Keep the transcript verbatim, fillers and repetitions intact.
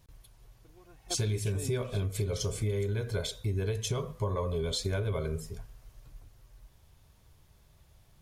Se licenció en Filosofía y Letras y Derecho por la Universidad de Valencia.